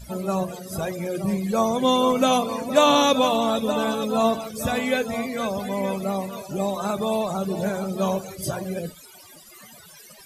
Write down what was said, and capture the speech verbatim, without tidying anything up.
الله سيدي يا مولا يا أبا عبد الله سيدي يا مولا يا أبا عبد الله سيدي